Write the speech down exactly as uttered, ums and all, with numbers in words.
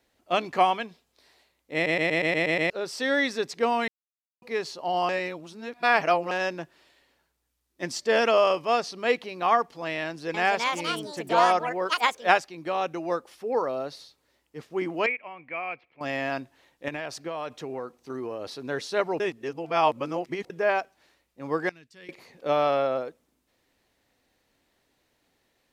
uncommon, and a series that's going to focus on, wasn't it bad, on instead of us making our plans and asking, asking to God, God work, asking. asking God to work for us, if we wait on God's plan and ask God to work through us. And there's several things about that, and we're going to take uh,